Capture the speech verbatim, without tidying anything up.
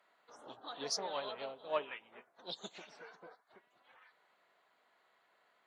耶穌愛你啊，愛你嘅。